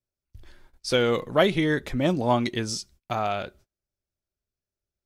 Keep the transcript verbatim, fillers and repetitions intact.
So right here, command long is uh,